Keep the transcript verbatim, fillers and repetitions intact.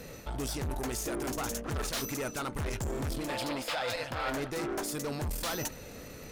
Doze anos comecei a trampar, no passado queria estar na praia, mas minas mini saia. Me dei, você deu uma falha.